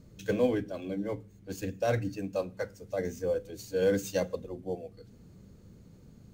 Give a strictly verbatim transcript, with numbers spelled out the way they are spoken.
новый там намек, то есть ретаргетинг там как-то так сделать, то есть эр эс я по-другому как